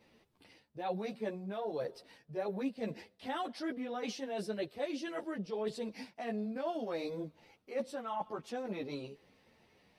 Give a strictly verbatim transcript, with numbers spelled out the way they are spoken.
that we can know it, that we can count tribulation as an occasion of rejoicing and knowing it's an opportunity